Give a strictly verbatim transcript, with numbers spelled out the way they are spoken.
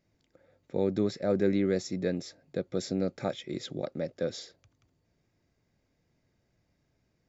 for those elderly residents the personal touch is what matters